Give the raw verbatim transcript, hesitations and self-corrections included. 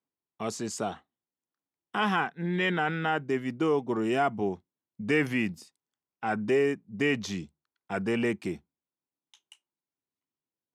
Ọsịsa. Aha nne na nna Davido gụrụ ya bụ David Adedeji Adeleke.